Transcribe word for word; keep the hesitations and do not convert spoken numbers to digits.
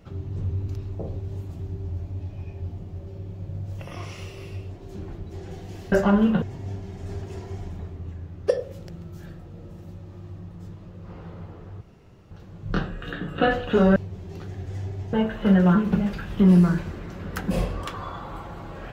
On first floor, next cinema, next cinema.